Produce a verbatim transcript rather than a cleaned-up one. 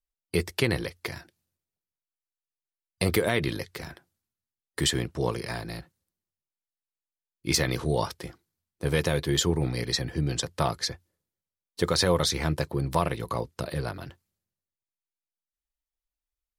Et kenellekään. Enkö äidillekään? Kysyin puoliääneen. Isäni huohti ja vetäytyi surumielisen hymynsä taakse, joka seurasi häntä kuin varjo kautta elämän.